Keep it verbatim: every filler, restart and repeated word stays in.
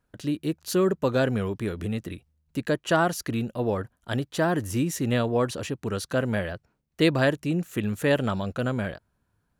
तली एक चड पगार मेळोवपी अभिनेत्री, तिका चार स्क्रीन अवॉर्ड आनी चार झी सिने अवॉर्ड्स अशे पुरस्कार मेळ्ळ्यात, तेभायर तीन फिल्मफॅर नामांकनां मेळ्ळ्यांत.